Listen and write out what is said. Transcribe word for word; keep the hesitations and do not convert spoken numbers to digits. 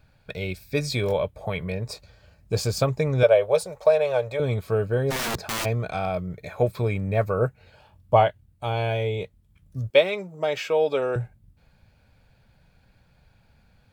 a physio appointment. This is something that I wasn't planning on doing for a very long time, um, hopefully never, but I banged my shoulder